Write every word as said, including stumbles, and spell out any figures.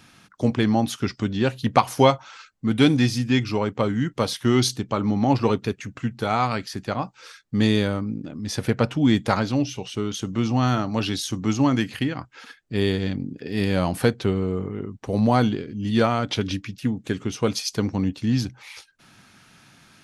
complémente ce que je peux dire, qui parfois me donne des idées que j'aurais pas eues parce que c'était pas le moment, je l'aurais peut-être eu plus tard, et cetera. Mais, euh, mais ça fait pas tout. Et tu as raison sur ce, ce besoin. Moi, j'ai ce besoin d'écrire. Et, et en fait, euh, pour moi, l'I A, ChatGPT ou quel que soit le système qu'on utilise,